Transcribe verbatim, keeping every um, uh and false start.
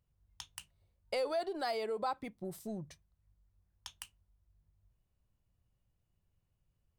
Ewedu na Yoruba people food.